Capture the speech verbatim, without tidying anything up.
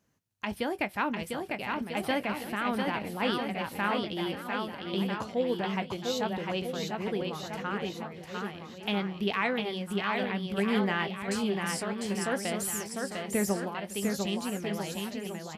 I feel like I found myself. I feel like again. I found. I feel like I found that light, and I found a found a Nicole that had been shoved away for a really long time. And the irony is, the irony I'm bringing that, bringing that to surface. There's a lot of things changing in my life.